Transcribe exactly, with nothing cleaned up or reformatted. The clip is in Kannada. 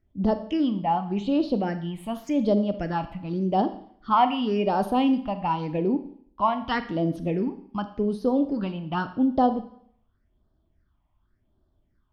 ಧಕ್ಕೆಯಿಂದ, ವಿಶೇಷವಾಗಿ ಸಸ್ಯಜನ್ಯ ಪದಾರ್ಥಗಳಿಂದ, ಹಾಗೆಯೇ ರಾಸಾಯನಿಕ ಗಾಯಗಳು, ಕಾಂಟ್ಯಾಕ್ಟ್ ಲೆನ್ಸ್ಗಳು ಮತ್ತು ಸೋಂಕುಗಳಿಂದ ಉಂಟಾಗುತ್ತದೆ.